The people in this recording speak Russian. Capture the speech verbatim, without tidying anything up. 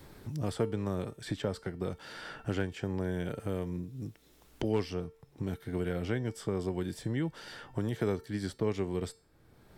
Особенно сейчас, когда женщины эм, позже, мягко говоря, женятся, заводят семью, у них этот кризис тоже вырастает.